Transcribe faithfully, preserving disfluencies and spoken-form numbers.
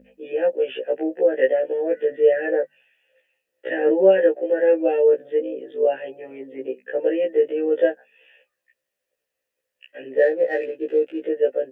ya ƙunshi abubuwa da dama wadda zai hana taruwa da kuma rabawar jini zuwa hanyoyin jini, kamar yadda dai wata jami'ar likitoci ta Japan